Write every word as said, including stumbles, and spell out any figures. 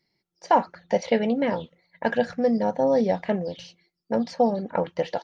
Toc daeth rhywun i mewn a gorchmynnodd oleuo canwyll mewn tôn awdurdodol.